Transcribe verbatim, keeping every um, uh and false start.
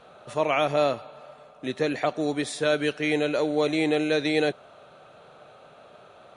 فرعها لتلحقوا بالسابقين الأولين الذين